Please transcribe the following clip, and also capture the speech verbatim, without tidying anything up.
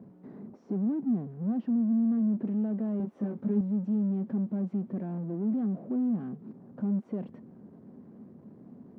Сегодня нашему вниманию предлагается произведение композитора Лу Лян Хуя «Концерт